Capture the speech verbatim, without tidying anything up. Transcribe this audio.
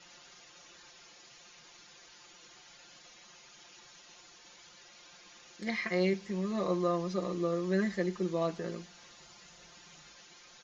يا حياتي، ما شاء الله ما شاء الله، ربنا يخليكم لبعض يا رب.